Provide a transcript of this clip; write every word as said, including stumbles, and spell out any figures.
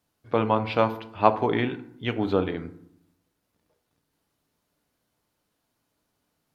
Fußballmannschaft Hapoel Jerusalem